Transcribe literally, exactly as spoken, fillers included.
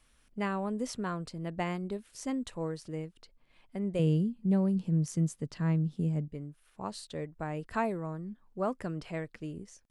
Now on this mountain a band of centaurs lived, and they, knowing him since the time he had been fostered by Chiron, welcomed Heracles.